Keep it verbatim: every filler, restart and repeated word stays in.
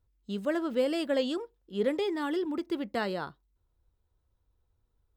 இவ்வளவு வேலைகளையும் இரண்டே நாளில் முடித்து விட்டாயா?